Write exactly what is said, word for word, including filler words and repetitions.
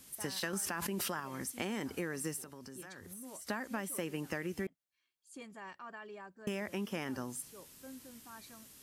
to show-stopping flowers and irresistible desserts. Start by saving thirty-three. 现在澳大利亚各地 and candles.